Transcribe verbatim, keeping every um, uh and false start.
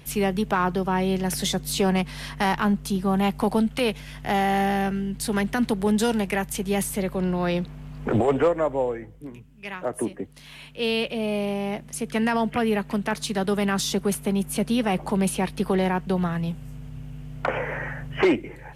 di Padova e l'associazione eh, Antigone. Ecco, con te eh, insomma intanto buongiorno e grazie di essere con noi. Buongiorno a voi. Grazie a tutti. E eh, se ti andava un po' di raccontarci da dove nasce questa iniziativa e come si articolerà domani. Sì,